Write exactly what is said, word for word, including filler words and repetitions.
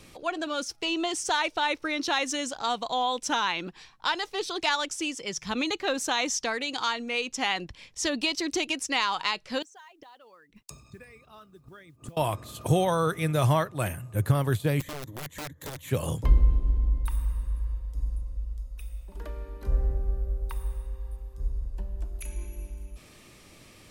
One of the most famous sci-fi franchises of all time. Unofficial Galaxies is coming to Kosai starting on May tenth. So get your tickets now at kosai dot org. Today on The Grave Talks, Horror in the Heartland, a conversation with Richard Cutshall.